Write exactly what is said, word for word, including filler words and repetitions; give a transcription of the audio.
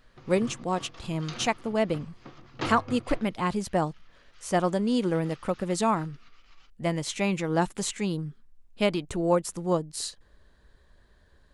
Wrench watched him check the webbing, count the equipment at his belt, settle the needler in the crook of his arm. Then the stranger left the stream, headed towards the woods.